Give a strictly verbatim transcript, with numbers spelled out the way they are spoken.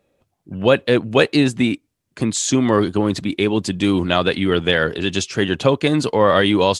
What what is the consumer going to be able to do now that you are there? Is it just trade your tokens, or are you also